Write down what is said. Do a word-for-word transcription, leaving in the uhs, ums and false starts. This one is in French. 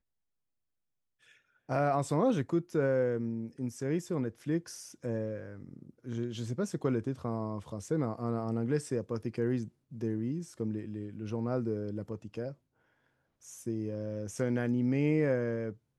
Euh, en ce moment, j'écoute euh, une série sur Netflix. Euh, je ne sais pas c'est quoi le titre en français, mais en, en anglais, c'est Apothecaries Diaries, comme les- les- le journal de l'apothicaire. C'est euh, c'est un animé euh,